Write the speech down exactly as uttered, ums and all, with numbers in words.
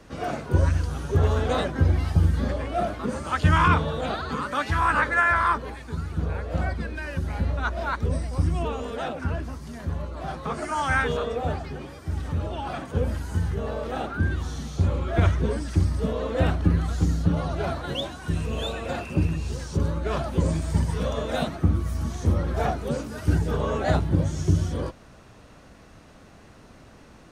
時は時は楽だよ。時も早いぞ。